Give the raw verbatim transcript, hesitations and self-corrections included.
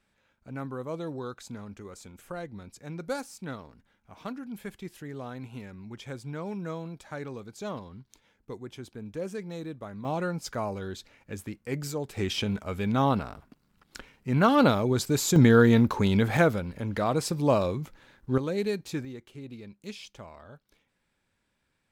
a number of other works known to us in fragments, and the best known, a one hundred fifty-three line hymn which has no known title of its own, but which has been designated by modern scholars as the Exaltation of Inanna. Inanna was the Sumerian queen of heaven and goddess of love, related to the Akkadian Ishtar,